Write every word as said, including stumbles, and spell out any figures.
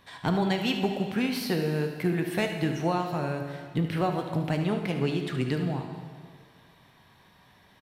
À mon avis, beaucoup plus euh, que le fait de, voir, euh, de ne plus voir votre compagnon qu'elle voyait tous les deux mois.